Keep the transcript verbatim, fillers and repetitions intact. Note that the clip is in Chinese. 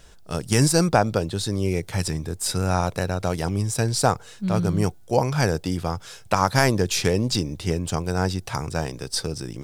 呃，延伸版本就是你也可以开着你的车啊，带它到阳明山上，到一个没有光害的地方，嗯、打开你的全景天窗，跟它一起躺在你的车子里面，